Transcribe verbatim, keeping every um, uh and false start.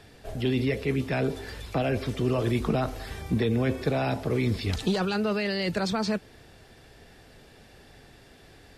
Yo diría que es vital para el futuro agrícola de nuestra provincia. Y hablando del trasvase